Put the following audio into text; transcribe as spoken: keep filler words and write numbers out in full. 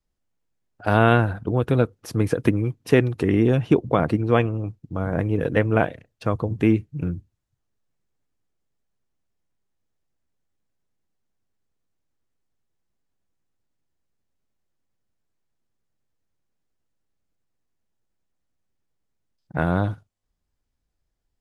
À đúng rồi, tức là mình sẽ tính trên cái hiệu quả kinh doanh mà anh ấy đã đem lại cho công ty. Ừ. À